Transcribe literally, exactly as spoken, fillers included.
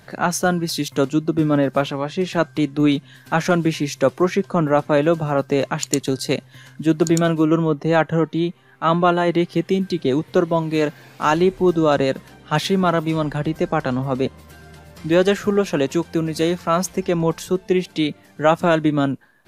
আসন বিশিষ্ট যুদ্ধবিমানের পাশাপাশি সাতটি দুই আসন বিশিষ্ট প্রশিক্ষণ রাফায়েলও ভারতে আসতে চলছে। যুদ্ধবিমানগুলোর মধ্যে আঠারোটি আম্বালায় রেখে তিনটিকে উত্তরবঙ্গের আলিপুরদুয়ারের হাসিমারা বিমান ঘাঁটিতে পাঠানো হবে। দুই হাজার ষোলো সালে চুক্তি অনুযায়ী ফ্রান্স থেকে মোট ছত্রিশটি রাফায়েল বিমান